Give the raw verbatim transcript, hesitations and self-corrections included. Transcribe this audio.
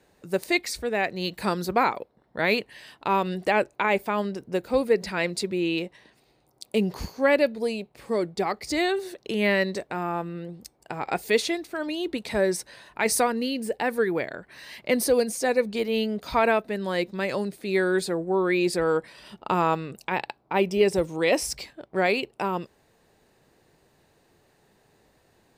the fix for that need comes about, right? Um, that I found the COVID time to be incredibly productive and um, uh, efficient for me because I saw needs everywhere. And so instead of getting caught up in like my own fears or worries or um, I, ideas of risk, right? Um,